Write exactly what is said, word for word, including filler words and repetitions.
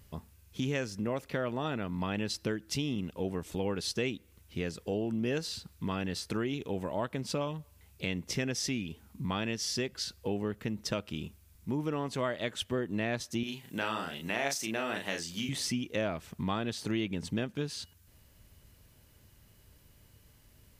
He has North Carolina minus thirteen over Florida State. He has Ole Miss minus three over Arkansas, and Tennessee minus six over Kentucky. Moving on to our expert Nasty Nine. Nasty Nine has U C F minus three against Memphis,